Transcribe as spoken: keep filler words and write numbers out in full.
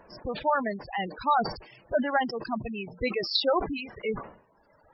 performance and cost, but the rental company's biggest showpiece is